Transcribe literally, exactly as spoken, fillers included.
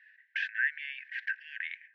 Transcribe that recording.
Przynajmniej w teorii.